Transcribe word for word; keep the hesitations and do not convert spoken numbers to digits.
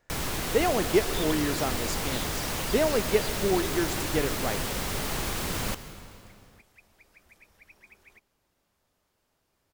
They only get four years on this campus. They only get four years to get it right.